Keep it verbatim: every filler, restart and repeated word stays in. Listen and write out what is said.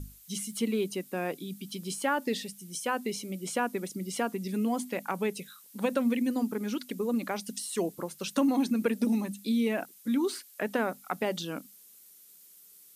десятилетий. Это и пятидесятые, шестидесятые, семидесятые, восьмидесятые, девяностые. А в, этих, в этом временном промежутке было, мне кажется, все просто, что можно придумать. И плюс это, опять же,